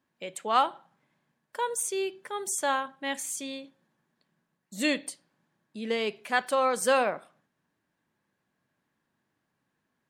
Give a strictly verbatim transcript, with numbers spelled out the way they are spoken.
Et toi? Comme ci, comme ça, merci. Zut! Il est quatorze heures.